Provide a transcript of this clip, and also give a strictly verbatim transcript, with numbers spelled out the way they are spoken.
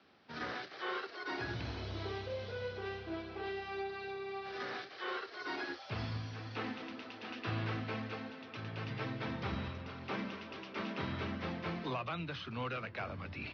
La banda sonora de cada matí.